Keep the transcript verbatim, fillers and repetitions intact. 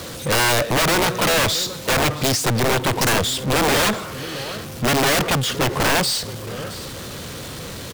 É, o Arena Cross é uma pista de motocross menor, menor que a do Supercross,